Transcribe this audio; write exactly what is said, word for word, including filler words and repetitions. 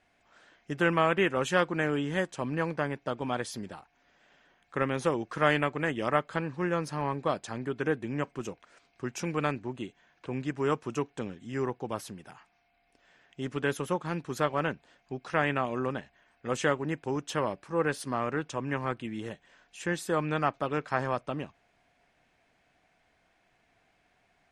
이들 마을이 러시아군에 의해 점령당했다고 말했습니다. 그러면서 우크라이나군의 열악한 훈련 상황과 장교들의 능력 부족, 불충분한 무기, 동기부여 부족 등을 이유로 꼽았습니다. 이 부대 소속 한 부사관은 우크라이나 언론에 러시아군이 보우차와 프로레스 마을을 점령하기 위해 쉴 새 없는 압박을 가해왔다며